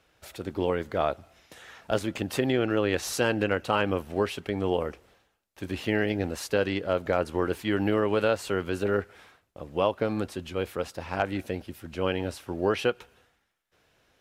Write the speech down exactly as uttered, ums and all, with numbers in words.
to the glory of God. As we continue and really ascend in our time of worshiping the Lord through the hearing and the study of God's word. If you're newer with us or a visitor, uh, welcome. It's a joy for us to have you. Thank you for joining us for worship.